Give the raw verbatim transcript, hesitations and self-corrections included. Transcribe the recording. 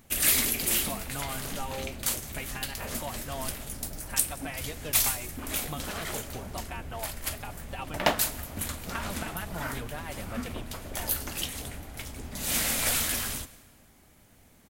ก่อนนอนเราไปทานอาหารก่อนนอนทานกาแฟเยอะเกินไปมันก็จะส่งผลต่อการนอนนะครับแต่เอาเป็นว่าถ้าเราสามารถนอนเร็วได้เนี่ยมันจะมีผล